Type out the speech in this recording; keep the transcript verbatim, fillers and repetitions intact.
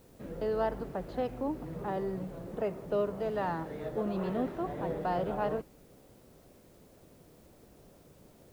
Eduardo Pacheco, al rector de la Uniminuto, al padre Harold